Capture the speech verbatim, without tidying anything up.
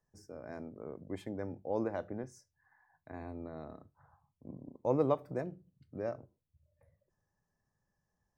and uh, wishing them all the happiness and uh, all the love to them. Yeah.